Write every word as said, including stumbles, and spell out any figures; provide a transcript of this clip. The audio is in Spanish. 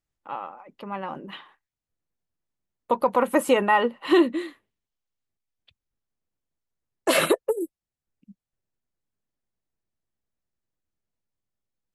Ay, qué mala onda. Poco profesional.